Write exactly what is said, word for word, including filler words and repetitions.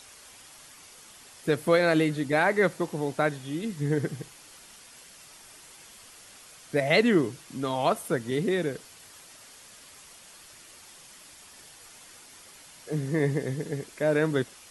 Você foi na Lady Gaga? Ficou com vontade de ir? Sério? Nossa, guerreira. Caramba,